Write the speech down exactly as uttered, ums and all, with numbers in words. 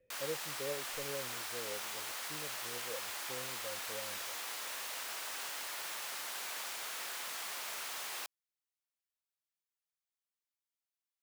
Edison, barely twenty-one years old, was a keen observer of the stirring events around him.